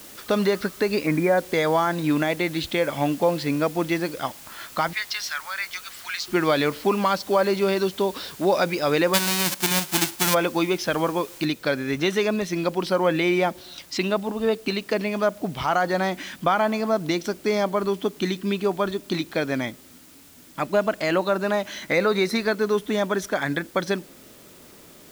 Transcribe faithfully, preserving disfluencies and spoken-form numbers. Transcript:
तो हम देख सकते हैं कि India, Taiwan, United state, Hong Kong, Singapore जैसे काफ़ी अच्छे सर्वर है जो कि फुल स्पीड वाले और फुल मास्क वाले जो है दोस्तों वो अभी अवेलेबल नहीं है। इसके लिए हम फुल स्पीड वाले कोई भी एक सर्वर को क्लिक कर देते हैं। जैसे कि हमने सिंगापुर सर्वर ले लिया, सिंगापुर पे क्लिक करने के बाद आपको बाहर आ जाना है। बाहर आने के बाद देख सकते हैं यहाँ पर दोस्तों क्लिक मी के ऊपर जो क्लिक कर देना है, आपको यहाँ पर एलो कर देना है। एलो जैसे ही करते दोस्तों यहाँ पर इसका हंड्रेड परसेंट